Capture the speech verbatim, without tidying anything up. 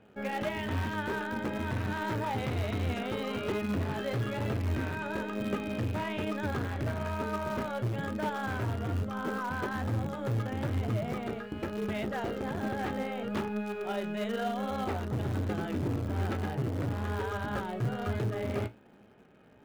करना है प्यार करना पैना लोग दार पालो दे मेरा जाने और दिलों का